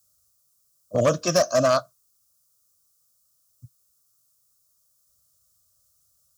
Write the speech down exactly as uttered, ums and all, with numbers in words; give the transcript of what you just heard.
وغير كده أنا